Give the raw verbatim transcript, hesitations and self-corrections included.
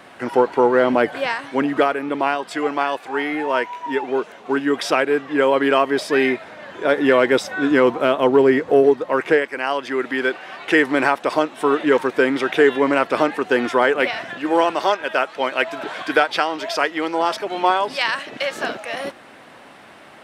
for it program, like yeah. when you got into mile two and mile three, like you, were were you excited? You know, I mean, obviously, uh, you know, I guess you know a, a really old archaic analogy would be that cavemen have to hunt for you know for things, or cave women have to hunt for things, right? Like yeah. you were on the hunt at that point. Like, did, did that challenge excite you in the last couple of miles? Yeah, it felt good.